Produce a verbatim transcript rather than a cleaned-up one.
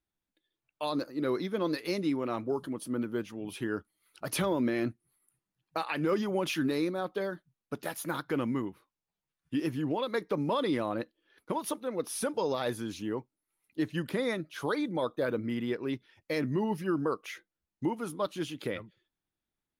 on the, you know, even on the indie, when I'm working with some individuals here, I tell them, man, I know you want your name out there, but that's not going to move. If you want to make the money on it, come up with something that symbolizes you. If you can, trademark that immediately and move your merch. Move as much as you can.